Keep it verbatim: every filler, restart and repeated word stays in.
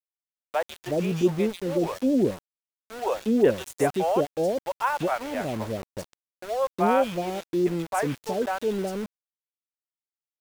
Weil die Bewegung, Weil die Bewegung ist Ur. Ur. Ur. Das ist der, das Ort, ist der Ort, wo Abraham, wo Abraham herkommt. Ur war, Ur war eben im Zeitstromland